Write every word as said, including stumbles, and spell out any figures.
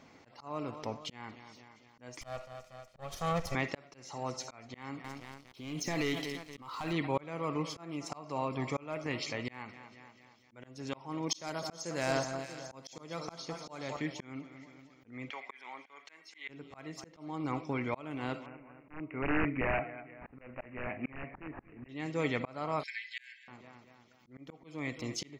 Tavallud topgan. Dastlab boshqarat maktabda savol chiqargan, keyinchalik mahalliy boylar va ruslarning savdo do'konlarida ishlagan. Birinchi jahon urushi arafasida podshohga qarshi faoliyati uchun bir ming to'qqiz yuz o'n to'rtinchi yil politsiya tomonidan qo'lga olinib, o'n to'rt yilga Sibirdagi degan joyga badarg'a qilingan. bir ming to'qqiz yuz o'n yettinchi yil